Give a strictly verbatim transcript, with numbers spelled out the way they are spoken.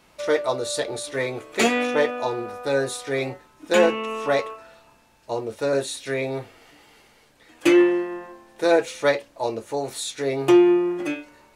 fret on the second string, fifth fret on the third string, third fret on the third string, third fret on the fourth string,